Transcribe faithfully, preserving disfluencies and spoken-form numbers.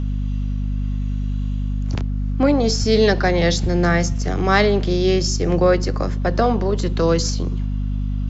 Мы не сильно, конечно, Настя. Маленький ей семь годиков, потом будет осень.